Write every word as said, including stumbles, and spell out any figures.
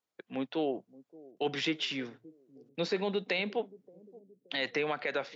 muito objetivo. No segundo tempo, é, tem uma queda